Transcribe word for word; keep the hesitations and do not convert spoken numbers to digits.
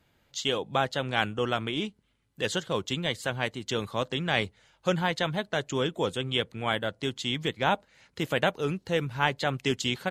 triệu ba trăm ngàn đô la Mỹ. Để xuất khẩu chính ngạch sang hai thị trường khó tính này, hơn hai trăm héc ta chuối của doanh nghiệp ngoài đạt tiêu chí Việt Gáp thì phải đáp ứng thêm hai trăm tiêu chí khác